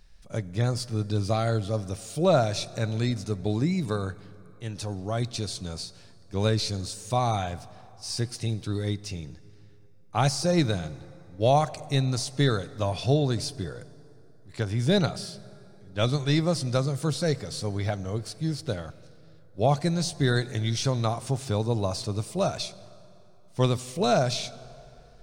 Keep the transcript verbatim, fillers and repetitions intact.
against the desires of the flesh and leads the believer into righteousness. Galatians five, sixteen through eighteen. I say then, walk in the Spirit, the Holy Spirit, because he's in us. He doesn't leave us and doesn't forsake us, so we have no excuse there. Walk in the Spirit, and you shall not fulfill the lust of the flesh. For the flesh